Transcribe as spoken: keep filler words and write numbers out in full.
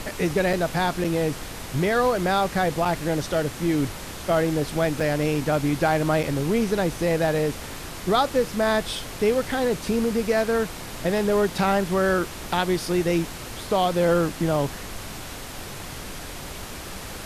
is going to end up happening is Miro and Malachi Black are going to start a feud starting this Wednesday on A E W Dynamite. And the reason I say that is throughout this match, they were kind of teaming together. And then there were times where obviously they saw their, you know,